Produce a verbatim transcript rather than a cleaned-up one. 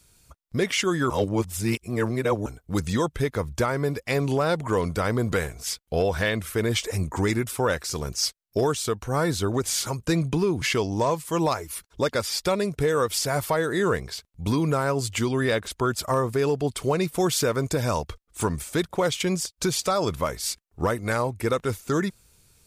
Make sure you're all with the with your pick of diamond and lab-grown diamond bands, all hand-finished and graded for excellence. Or surprise her with something blue she'll love for life, like a stunning pair of sapphire earrings. Blue Nile's jewelry experts are available twenty-four seven to help, from fit questions to style advice. Right now, get up to thirty